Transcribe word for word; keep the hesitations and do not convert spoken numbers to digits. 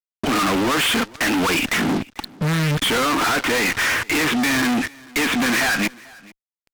We're going to worship and wait. So I tell you, it's been it's been happening.